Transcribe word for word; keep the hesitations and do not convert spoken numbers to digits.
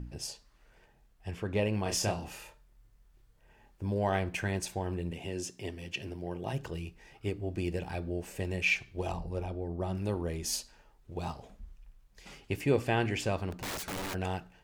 and forgetting myself, the more I am transformed into his image, and the more likely it will be that I will finish well, that I will run the race well. If you have found yourself in a place where you're not